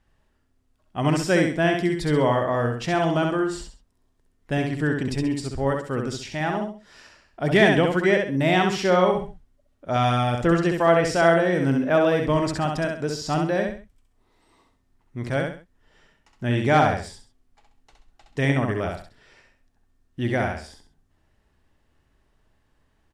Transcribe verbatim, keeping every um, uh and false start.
I want to say thank you to our, our channel members. Thank you for your continued support for this channel. Again, don't forget NAMM show uh, Thursday, Friday, Saturday, and then L A bonus content this Sunday. Okay? Now, you guys, Dane already left. You guys,